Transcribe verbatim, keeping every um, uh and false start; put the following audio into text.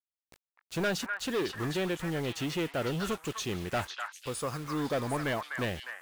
지난 십칠일 문재인 대통령의 지시에 따른 후속 조치입니다. 벌써 한 주가 넘었네요. 네.